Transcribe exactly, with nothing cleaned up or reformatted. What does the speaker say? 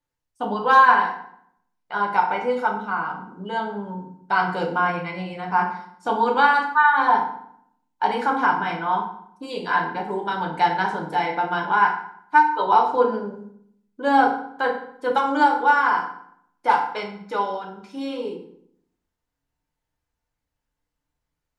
สมมุติว่าเอ่อกลับไปที่คำถามเรื่องการเกิดมาอย่างนั้นอย่างนี้นะคะสมมุติว่าถ้าอันนี้คำถามใหม่เนาะที่หญิงอ่านกระทู้มาเหมือนกันน่าสนใจประมาณว่าถ้าเกิดว่าคุณเลือกจะจะต้องเลือกว่าจะเป็นโจรที่